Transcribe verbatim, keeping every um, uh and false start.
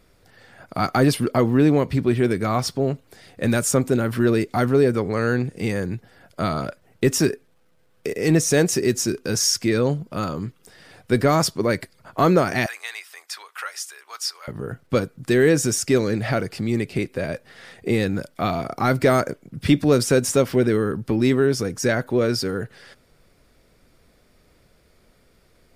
I just, I really want people to hear the gospel. And that's something I've really, I've really had to learn. And, uh, it's a, in a sense, it's a, a skill. Um, the gospel, like I'm not adding anything to what Christ did whatsoever, but there is a skill in how to communicate that. And, uh, I've got, people have said stuff where they were believers like Zach was, or